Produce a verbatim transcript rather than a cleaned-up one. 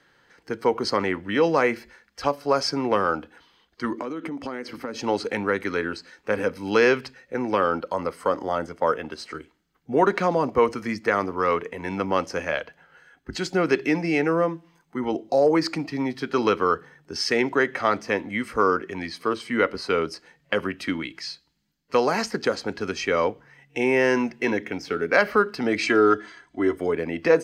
that focus on a real-life, tough lesson learned through other compliance professionals and regulators that have lived and learned on the front lines of our industry. More to come on both of these down the road and in the months ahead. But just know that in the interim, we will always continue to deliver the same great content you've heard in these first few episodes every two weeks. The last adjustment to the show, and in a concerted effort to make sure we avoid any dead